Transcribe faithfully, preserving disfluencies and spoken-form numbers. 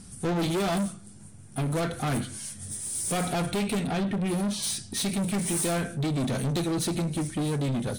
Over here I've got I, but I've taken I to be a secant cube theta d theta, integral secant cube theta d theta.